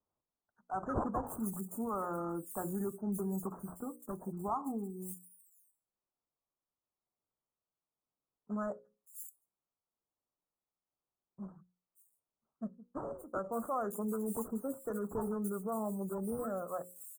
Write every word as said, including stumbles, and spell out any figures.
Après, je sais pas si du coup, euh, t'as vu le compte de Monte Cristo, t'as pu le voir ou... Ouais. Bah, franchement, le compte de Monte Cristo, si t'as l'occasion de le voir à un moment donné, euh, ouais.